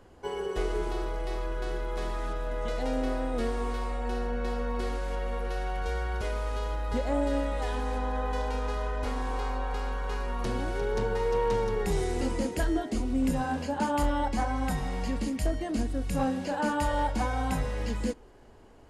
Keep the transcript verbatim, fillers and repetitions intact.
Intentando tu mirada, yo siento que me hace falta.